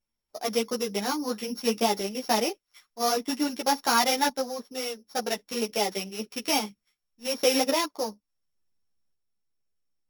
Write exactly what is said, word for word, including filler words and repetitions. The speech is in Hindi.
तो अजय को दे देना, वो ड्रिंक्स लेके आ जाएंगे सारे। और क्योंकि उनके पास कार है ना, तो वो उसमें सब रख के लेके आ जाएंगे, ठीक है? ये सही लग रहा है आपको?